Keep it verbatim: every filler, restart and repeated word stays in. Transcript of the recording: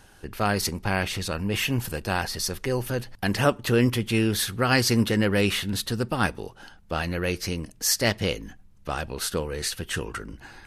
advising parishes on mission for the Diocese of Guildford, and helped to introduce rising generations to the Bible by narrating Step In, Bible stories for children.